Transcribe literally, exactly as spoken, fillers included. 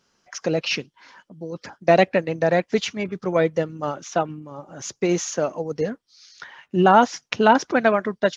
collection, both direct and indirect, which maybe provide them uh, some uh, space uh, over there. Last last point I want to touch